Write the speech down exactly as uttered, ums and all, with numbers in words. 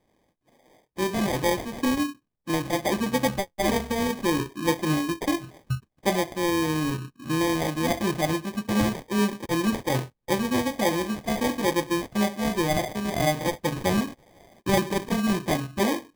Y bueno, de eso sí, me falta un poquito de tratar de hacer lo que me gusta, para que me ayude a pensar un poquito más en esto. Eso es algo que a mí me gusta hacer, pero que pienso que me puede ayudar a otras personas y al propio mental, ¿sabes?